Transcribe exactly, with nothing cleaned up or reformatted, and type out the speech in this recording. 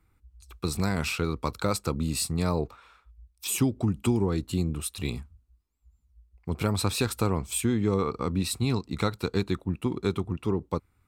Типа, знаешь, этот подкаст объяснял всю культуру ай ти-индустрии. Вот прямо со всех сторон. Всю ее объяснил, и как-то этой культу... эту культуру под...